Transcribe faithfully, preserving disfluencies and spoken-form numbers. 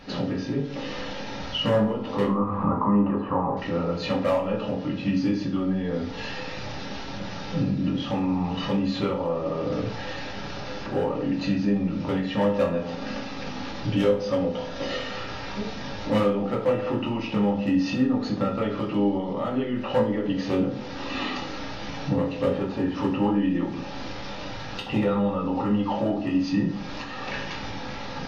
son P C, soit en mode com, la communication. Donc euh, si en paramètre, on peut utiliser ces données euh, de son fournisseur euh, pour utiliser une connexion internet via sa montre. Voilà, donc l'appareil photo justement qui est ici, donc c'est un appareil photo un virgule trois mégapixels, voilà, qui permet de faire des photos, des vidéos. Également on a donc le micro qui est ici.